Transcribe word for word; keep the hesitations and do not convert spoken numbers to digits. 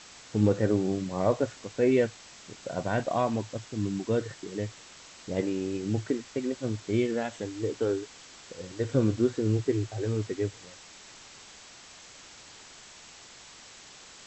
هما كانوا معركة ثقافية في أبعاد أعمق أصلا من مجرد اغتيالات. يعني ممكن نحتاج نفهم التاريخ ده عشان نقدر آه، نفهم الدروس اللي ممكن نتعلمها من تجاربهم يعني.